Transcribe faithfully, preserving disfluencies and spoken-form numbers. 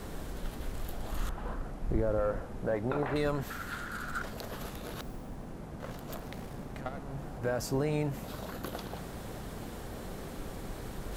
We got our magnesium, cotton, Vaseline,